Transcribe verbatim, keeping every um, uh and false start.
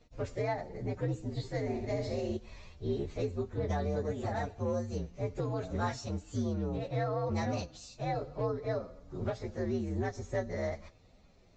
Постоянно koristim mreže i, i Facebook realizovan sada poziv. Eto možda vašem sinu e, evo, na meč. Evo, evo, evo, baš je to vidi, znači sad